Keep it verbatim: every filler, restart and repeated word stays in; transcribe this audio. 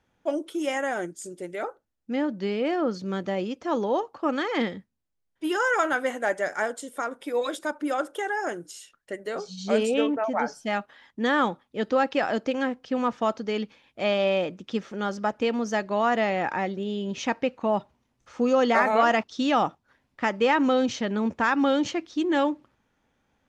com o que era antes, entendeu? Meu Deus, mas daí tá louco, né? Piorou, na verdade. Aí eu te falo que hoje tá pior do que era antes, entendeu? Antes de eu usar Gente o do aço. céu. Não, eu tô aqui, ó, eu tenho aqui uma foto dele, é, de que nós batemos agora ali em Chapecó. Fui olhar Aham. agora aqui, ó. Cadê a mancha? Não tá mancha aqui, não.